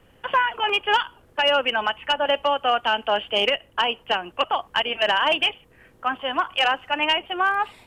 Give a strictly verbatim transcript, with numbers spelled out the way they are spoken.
皆さんこんにちは。火曜日の街角レポートを担当している愛ちゃんこと有村愛です。今週もよろしくお願いします。